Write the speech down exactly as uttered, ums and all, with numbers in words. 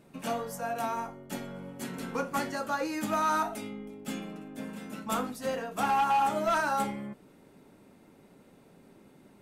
Kausara, but Pajabaiva, Mam Serva.